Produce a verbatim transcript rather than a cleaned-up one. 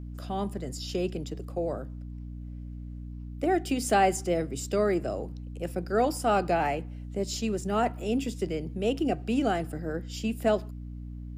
confidence shaken to the core. There are two sides to every story, though. If a girl saw a guy that she was not interested in making a beeline for her, she felt